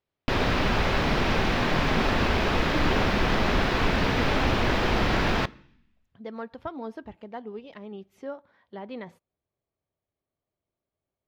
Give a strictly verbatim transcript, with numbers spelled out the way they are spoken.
Ed è molto famoso perché da lui ha inizio la dinastia